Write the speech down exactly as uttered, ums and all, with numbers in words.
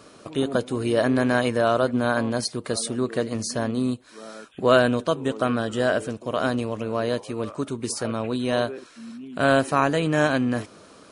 الحقيقة هي أننا إذا أردنا أن نسلك السلوك الإنساني ونطبق ما جاء في القرآن والروايات والكتب السماوية فعلينا أن نهتم